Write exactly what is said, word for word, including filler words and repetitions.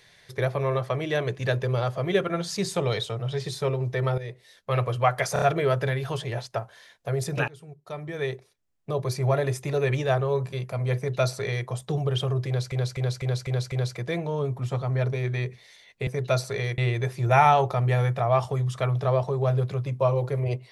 gustaría formar una familia, me tira el tema de la familia, pero no sé si es solo eso, no sé si es solo un tema de, bueno, pues voy a casarme y voy a tener hijos y ya está. También siento que Claro. es un cambio de, no, pues igual el estilo de vida, ¿no? Que cambiar ciertas eh, costumbres o rutinas, esquinas, esquinas, esquinas, esquinas, esquinas que tengo, incluso cambiar de, de, eh, ciertas eh, de, de ciudad o cambiar de trabajo y buscar un trabajo igual de otro tipo, algo que me